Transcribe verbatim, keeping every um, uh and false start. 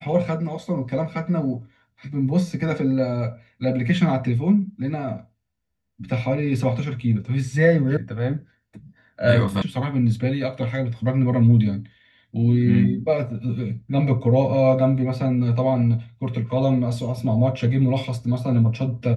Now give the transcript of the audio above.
الحوار خدنا اصلا والكلام خدنا. وبنبص كده في الابلكيشن على التليفون لقينا بتاع حوالي سبعتاشر كيلو. طب ازاي انت فاهم؟ آه، ايوه فاهم. بصراحه بالنسبه لي اكتر حاجه بتخرجني بره المود يعني. امم. وبقى جنب القراءه، جنبي مثلا طبعا كره القدم، أس- اسمع ماتش، اجيب ملخص مثلا لماتشات